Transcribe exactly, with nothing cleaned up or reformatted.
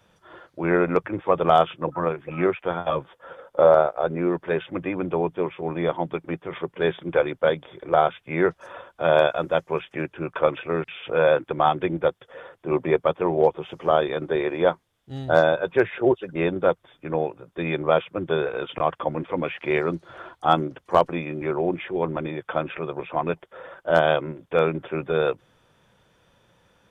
We're looking for the last number of years to have uh, a new replacement, even though there was only one hundred metres replacing Derrybeg last year, uh, and that was due to councillors uh, demanding that there would be a better water supply in the area. Mm. Uh, it just shows again that, you know, the investment uh, is not coming from Ascarin, and probably in your own show, and many councillors that was on it, um, down through the